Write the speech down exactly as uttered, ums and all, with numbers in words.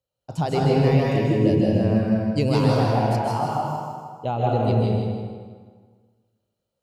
Ở thời điểm hiện nay thì quyết định dừng lại và do cái điểm gì